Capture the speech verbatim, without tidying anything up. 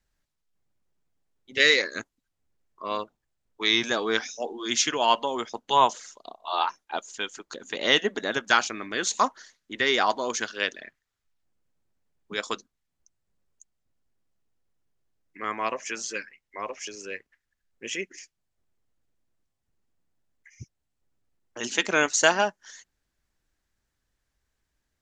يضايق. اه. ويلا ويح... ويشيلوا اعضائه ويحطوها في في في, في قالب. القالب ده عشان لما يصحى يلاقي اعضائه شغاله يعني، وياخدها. ما ما اعرفش ازاي، ما اعرفش ازاي. ماشي. الفكره نفسها.